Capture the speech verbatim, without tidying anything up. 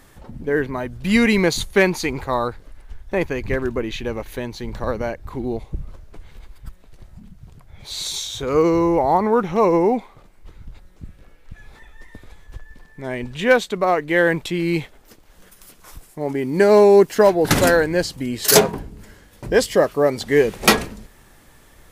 There's my Beauty Miss fencing car. I think everybody should have a fencing car that cool. So, onward ho. I just about guarantee won't be no troubles firing this beast up. This truck runs good.